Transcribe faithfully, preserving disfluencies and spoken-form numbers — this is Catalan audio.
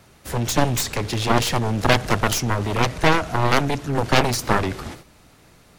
Funcions que exigeixen un tracte personal directe en l'àmbit local històric.